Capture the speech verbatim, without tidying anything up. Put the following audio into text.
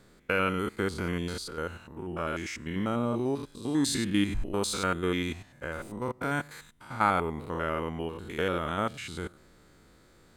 elnökkezdeményezte globális minimállalót, az o e cé dé országai elfogadták, három tagállamból jelen át, és